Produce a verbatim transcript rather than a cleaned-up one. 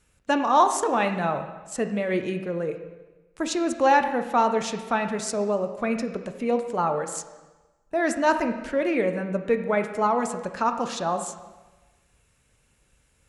"Them also I know," said Mary eagerly, for she was glad her father should find her so well acquainted with the field flowers. "There is nothing prettier than the big white flowers of the cockle shells."